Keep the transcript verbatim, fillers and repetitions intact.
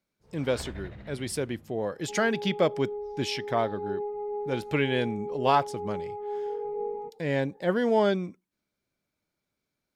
investor group, as we said before, is trying to keep up with the Chicago group that is putting in lots of money. And everyone